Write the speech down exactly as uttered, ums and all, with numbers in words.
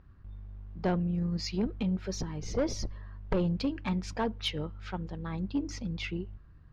The museum emphasizes painting and sculpture from the nineteenth century.